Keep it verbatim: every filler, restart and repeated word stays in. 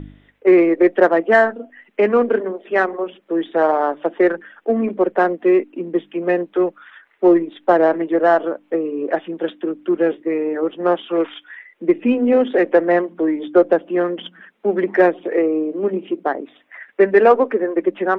eh, de traballar e non renunciamos pois a facer un importante investimento pois para mellorar eh, as infraestructuras de os nosos veciños e tamén pois dotacións públicas eh, municipais. Dende logo que dende que chegamos